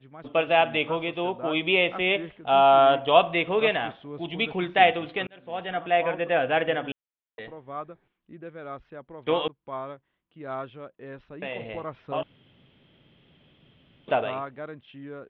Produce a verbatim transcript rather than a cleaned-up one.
ऊपर से आप देखोगे तो कोई भी ऐसे जॉब देखोगे ना, कुछ भी खुलता है तो उसके अंदर सौ जन अप्लाई करते थे, हजार जन apply aprovada e deverá ser aprovado para que haja essa incorporação da garantia